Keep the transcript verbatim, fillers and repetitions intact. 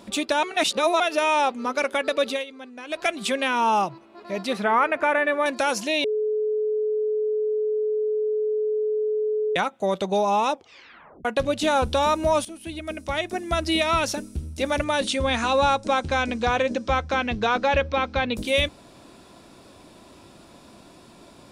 चितामनश दवाजा मगर कट बजाई मन नलकन चुनाब ये जिफरान कारण मन तासले या कोत गो आप कट बजा ता महसूस यमन पाइपन मंजी आसन तिमन मा छिवे हवा पाकान गारिद पाकान गागर पाकान के